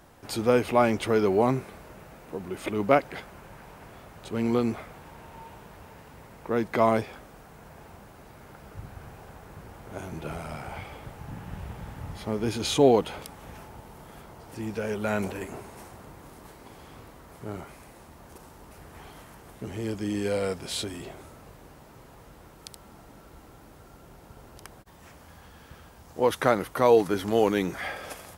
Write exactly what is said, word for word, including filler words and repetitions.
Today Flying Trader one probably flew back to England. Great guy. And uh, so this is Sword, D-Day landing. Yeah. You can hear the uh, the sea. Was kind of cold this morning.